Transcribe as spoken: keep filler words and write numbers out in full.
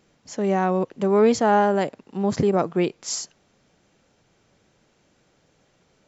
So yeah, the worries are like mostly about grades.